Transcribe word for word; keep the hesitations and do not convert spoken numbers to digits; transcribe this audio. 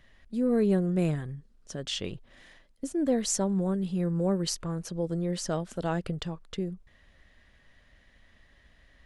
"You are a young man," said she. "Isn't there some one here more responsible than yourself that I can talk to?"